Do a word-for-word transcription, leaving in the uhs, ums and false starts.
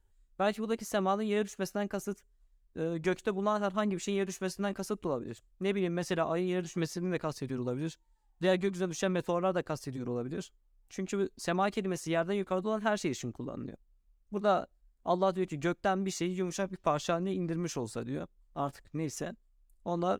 Belki buradaki semanın yere düşmesinden kasıt e, gökte bulunan herhangi bir şeyin yere düşmesinden kasıt olabilir. Ne bileyim, mesela ayın yere düşmesini de kastediyor olabilir. Diğer gökyüzüne düşen meteorlar da kastediyor olabilir. Çünkü sema kelimesi yerden yukarıda olan her şey için kullanılıyor. Burada Allah diyor ki gökten bir şeyi yumuşak bir parça haline indirmiş olsa diyor. Artık neyse. Onlar